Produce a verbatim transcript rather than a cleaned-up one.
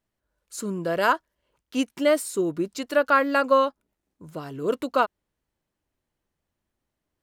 सुंदरा, कितलें सोबीत चित्र काडलां गो, वालोर तुका.